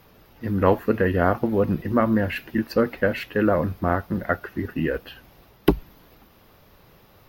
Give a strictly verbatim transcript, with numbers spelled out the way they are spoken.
Im Laufe der Jahre wurden immer mehr Spielzeughersteller und Marken akquiriert.